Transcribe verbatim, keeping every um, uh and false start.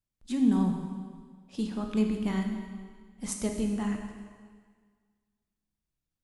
You know, he hotly began, stepping back.